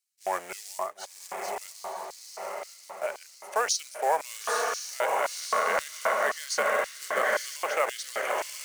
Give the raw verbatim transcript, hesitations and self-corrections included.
more nuanced. Uh, first and foremost, I, I, I guess I, the most obvious